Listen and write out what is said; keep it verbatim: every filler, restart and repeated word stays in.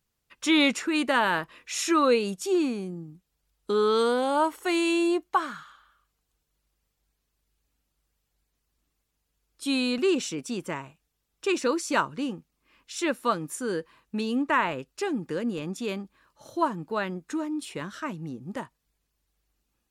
只吹得水尽鹅飞罢。据历史记载，这首小令是讽刺明代正德年间宦官专权害民的。